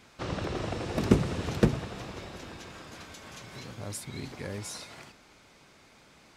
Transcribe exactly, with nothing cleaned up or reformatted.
It has to be, guys.